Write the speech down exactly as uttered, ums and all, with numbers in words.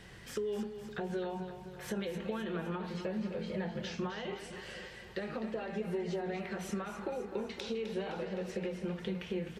So, also das haben wir in Polen immer gemacht, ich weiß nicht, ob ihr euch erinnert, mit Schmalz. Dann kommt da diese Ziarenka Smaku und Käse, aber ich habe jetzt vergessen noch den Käse.